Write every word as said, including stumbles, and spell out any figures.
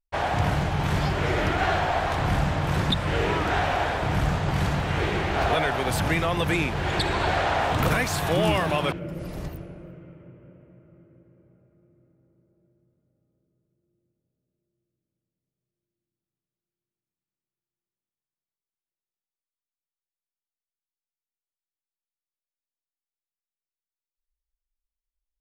Leonard with a screen on Levine. Nice form on the...